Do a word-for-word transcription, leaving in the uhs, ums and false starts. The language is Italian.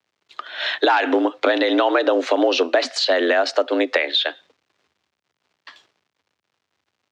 L'album prende il nome da un famoso best seller statunitense.